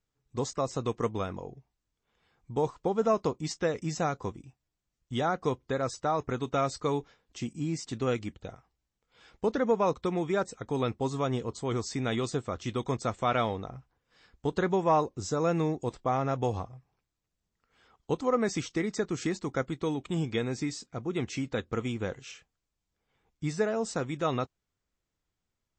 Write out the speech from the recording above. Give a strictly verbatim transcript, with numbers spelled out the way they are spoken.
Dostal sa do problémov. Boh povedal to isté Izákovi. Jákob teraz stál pred otázkou, či ísť do Egypta. Potreboval k tomu viac ako len pozvanie od svojho syna Jozefa, či dokonca faraóna. Potreboval zelenú od Pána Boha. Otvoríme si štyridsiatu šiestу kapitolu knihy Genesis a budem čítať prvý verš. Izrael sa vydal na